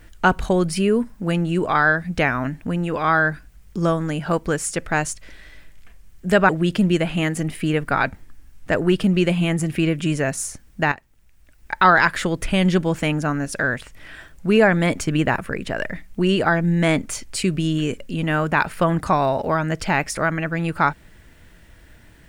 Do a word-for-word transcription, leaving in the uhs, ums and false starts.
upholds you when you are down, when you are lonely, hopeless, depressed. That we can be the hands and feet of God, that we can be the hands and feet of Jesus, that are actual tangible things on this earth. We are meant to be that for each other. We are meant to be, you know, that phone call or on the text or I'm going to bring you coffee.